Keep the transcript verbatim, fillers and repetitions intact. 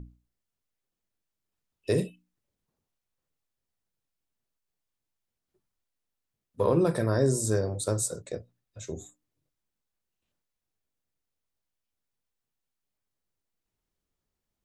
ايه؟ بقول لك انا عايز مسلسل كده اشوف.